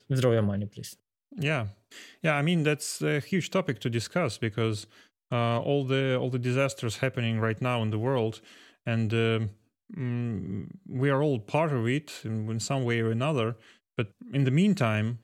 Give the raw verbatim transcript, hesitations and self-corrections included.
withdraw your money, please. Yeah, yeah. I mean, that's a huge topic to discuss because uh, all the all the disasters happening right now in the world, and uh, mm, we are all part of it in, in some way or another. But in the meantime,